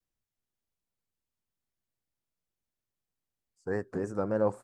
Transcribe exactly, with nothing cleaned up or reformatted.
Certeza, da melhor